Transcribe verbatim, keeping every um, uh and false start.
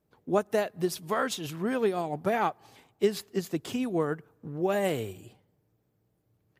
What that this verse is really all about is, is the key word, way.